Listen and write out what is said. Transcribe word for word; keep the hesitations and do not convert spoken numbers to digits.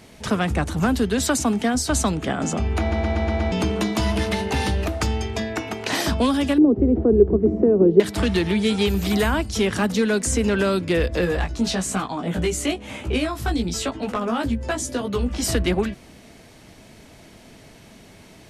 quatre-vingt-quatre vingt-deux soixante-quinze soixante-quinze. On aura également au téléphone le professeur Gertrude Luyeyem-Villa, qui est radiologue scénologue euh, à Kinshasa en R D C. Et en fin d'émission, on parlera du Pasteur Don qui se déroule